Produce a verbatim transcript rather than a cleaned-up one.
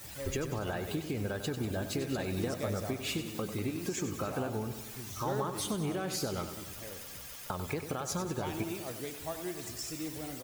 म्हज्या भलायकी केंद्राच्या बिलाचेर लायिल्ल्या अनपेक्षीत अतिरिक्त शुल्काक लागून हांव मातसो निराश जालां. सामकें त्रासांत घालपी.